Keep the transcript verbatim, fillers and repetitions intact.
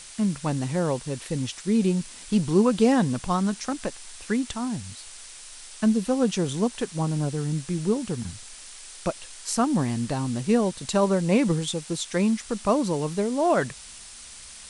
And when the herald had finished reading, he blew again upon the trumpet three times. And the villagers looked at one another in bewilderment. But some ran down the hill to tell their neighbors of the strange proposal of their lord.